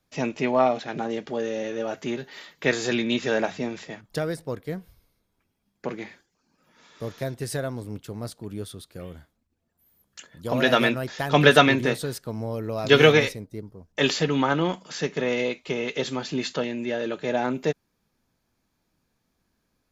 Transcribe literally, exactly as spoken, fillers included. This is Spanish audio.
ciencia antigua, o sea, nadie puede debatir que ese es el inicio de la ciencia. ¿Sabes por qué? ¿Por qué? Porque antes éramos mucho más curiosos que ahora. Yo completamente, ahora no hay completamente. Como lo Yo creo que en tiempo. El ser humano se cree que es más listo hoy en día de lo que era antes.